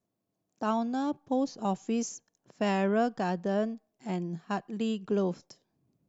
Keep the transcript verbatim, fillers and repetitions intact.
Towner Post Office Farrer Garden and Hartley